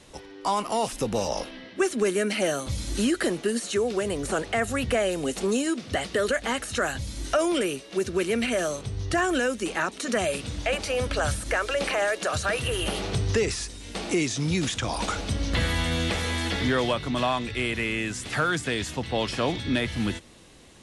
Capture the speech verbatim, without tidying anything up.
on Off the Ball. With William Hill, you can boost your winnings on every game with new Bet Builder Extra. Only with William Hill. Download the app today. eighteen plus gambling care dot I E. This is News Talk. You're welcome along. It is Thursday's football show. Nathan with